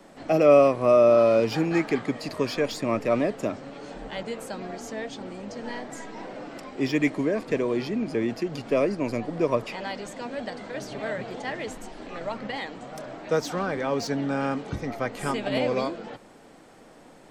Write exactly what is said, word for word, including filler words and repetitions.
Alors, euh, j'ai mené quelques petites recherches sur Internet. I did some research on the internet. Et j'ai découvert qu'à l'origine, vous avez été guitariste dans un groupe de rock. And I discovered that first you were a guitarist in a rock band. That's right. I was in, um, I think if I count them all up,